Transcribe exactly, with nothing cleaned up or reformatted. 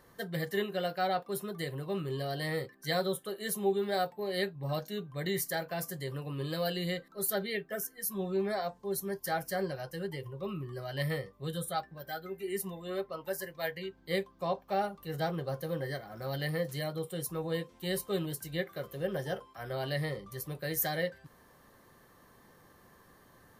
बेहतरीन कलाकार आपको इसमें देखने को मिलने वाले हैं। जहाँ दोस्तों इस मूवी में आपको एक बहुत ही बड़ी स्टार कास्ट देखने को मिलने वाली है और सभी एक्टर्स इस मूवी में आपको इसमें चार चांद लगाते हुए देखने को मिलने वाले हैं। वो दोस्तों आपको बता दूं कि इस मूवी में पंकज त्रिपाठी एक कॉप का किरदार निभाते हुए नजर आने वाले हैं। जी हाँ दोस्तों, इसमें वो एक केस को इन्वेस्टिगेट करते हुए नजर आने वाले हैं, जिसमें कई सारे